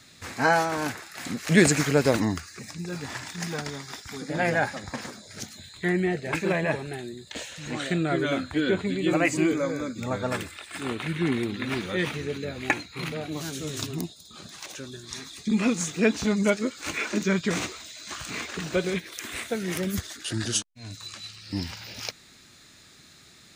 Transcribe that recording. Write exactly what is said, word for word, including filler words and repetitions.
Ah, dia segitu lah dong. Bismillah lah. Kayaknya jangan lah lah. Kenal lah. Kalau itu, kalau kalau. Eh, tidak lah. Mas lihat sebentar tu, aja tu. Betul, tapi kan.